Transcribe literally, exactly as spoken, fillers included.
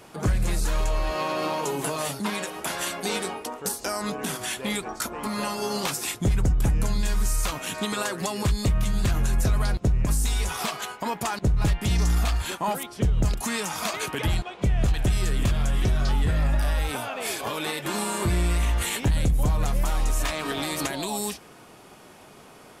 Break is over. Need a, need a, um, need a couple number ones. Need a pack on every song. Need me like one with Nicki now. Tell her right now, I'll see ya, huh. I'm a partner like Bieber, huh. I'm, I'm queer, huh. But then, I'm a deal, yeah, yeah, yeah. Ayy, oh, let's do it. I ain't fall off, I just ain't release my news.